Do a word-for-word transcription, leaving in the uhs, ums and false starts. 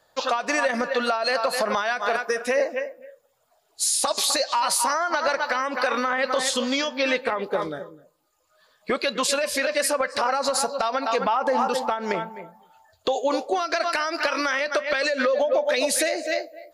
कादरी रहमतुल्लाह अलैह तो फरमाया करते थे, सबसे आसान अगर काम करना है तो सुन्नियों के लिए काम करना है, क्योंकि दूसरे फिरके सब अठारह सौ सत्तावन के बाद है हिंदुस्तान में। तो उनको अगर काम करना है तो पहले लोगों को कहीं से